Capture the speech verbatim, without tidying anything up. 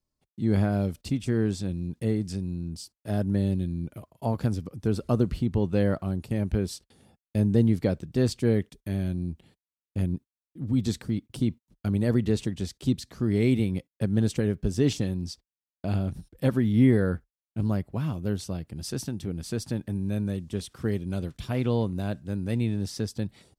you have teachers and aides and admin and all kinds of, there's other people there on campus. And then you've got the district and, and we just cre- keep, I mean, every district just keeps creating administrative positions uh, every year. I'm like, wow, there's like an assistant to an assistant, and then they just create another title, and that then they need an assistant.